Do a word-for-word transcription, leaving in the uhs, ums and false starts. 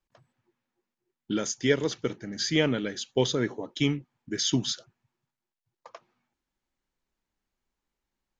Las tierras pertenecían a la esposa de Joaquim de Sousa.